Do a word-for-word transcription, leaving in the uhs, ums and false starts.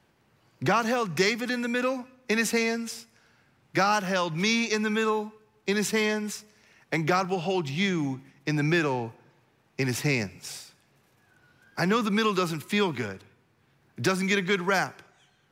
God held David in the middle in his hands. God held me in the middle in his hands. And God will hold you in the middle in his hands. I know the middle doesn't feel good. It doesn't get a good rap.